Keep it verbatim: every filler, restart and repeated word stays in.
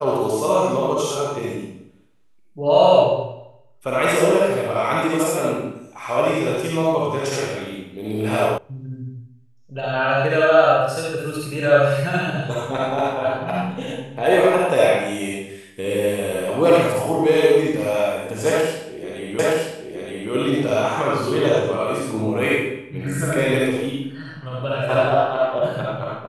او توصلها لمربط شغل تاني. واو. فانا عايز اقول لك هيبقى عندي مثلا حوالي ثلاثين لمبه جداد شغالين من الهواء. مم. ده على كده بقى خسرت فلوس كتير قوي. ايوه حتى يعني آه، ابويا كان فخور بيا يقول لي انت انت ذكي، يعني بيقول يعني بيقول لي انت احمد زويل هتبقى رئيس الجمهوريه من الذكاء اللي انت فيه. ربنا يخليك.